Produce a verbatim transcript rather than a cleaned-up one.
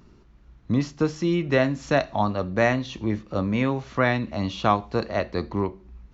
Mister Xi then sat on a bench with a male friend and shouted at the group